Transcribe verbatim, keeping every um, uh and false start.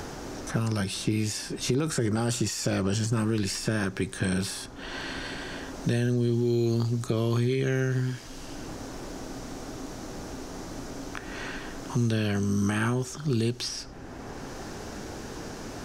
Kind of like she's, she looks like now she's sad, but she's not really sad, because then we will go here on their mouth, lips.